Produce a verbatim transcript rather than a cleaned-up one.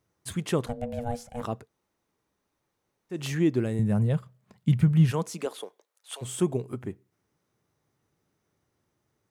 switché entre Baby Vice et rap. sept juillet de l'année dernière, il publie Gentil Garçon, son second E P.